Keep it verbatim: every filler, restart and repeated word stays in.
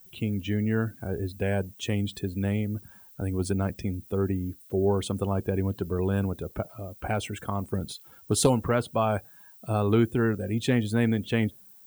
King Junior Uh, his dad changed his name. I think it was in nineteen thirty-four or something like that. He went to Berlin, went to a uh, pastor's conference, was so impressed by uh, Luther that he changed his name, then changed